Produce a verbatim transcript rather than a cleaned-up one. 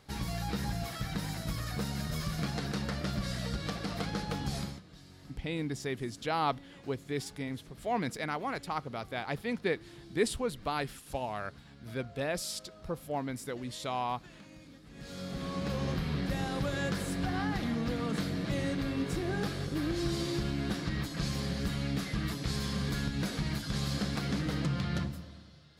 Payne to save his job with this game's performance, and I want to talk about that. I think that this was by far the best performance that we saw